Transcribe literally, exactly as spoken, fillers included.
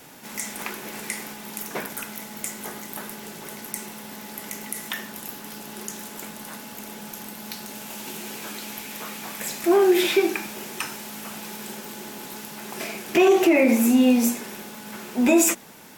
Explosion. Bakers use this